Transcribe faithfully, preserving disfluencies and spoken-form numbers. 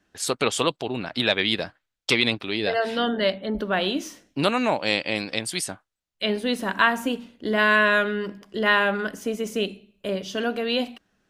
So- pero solo por una, y la bebida, que viene incluida. ¿Pero en dónde? ¿En tu país? No, no, no, eh, en, en Suiza. En Suiza. Ah, sí. La, mm, la, sí, sí, sí. Eh, yo lo que vi es